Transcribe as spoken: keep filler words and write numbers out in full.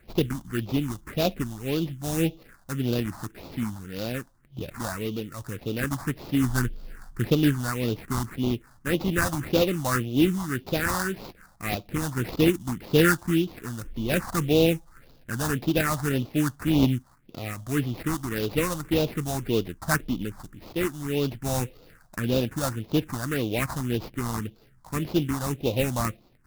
The, the Ginger Peck and the Orange Bowl are the ninety-six season, right? Yeah, yeah, it would have been, okay, so ninety-six season. For some reason, that one escapes me. nineteen ninety-seven, Marlene retires. Uh, Kansas State beat Syracuse in the Fiesta Bowl. And then in two thousand fourteen, uh, Boise State beat Arizona in the Fiesta Bowl. Georgia Tech beat Mississippi State in the Orange Bowl. And then in two thousand fifteen, I remember watching this game. Clemson beat Oklahoma